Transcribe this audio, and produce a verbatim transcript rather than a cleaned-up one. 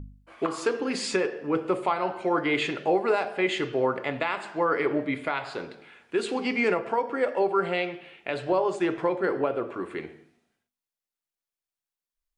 will simply sit with the final corrugation over that fascia board, and that's where it will be fastened. This will give you an appropriate overhang as well as the appropriate weatherproofing.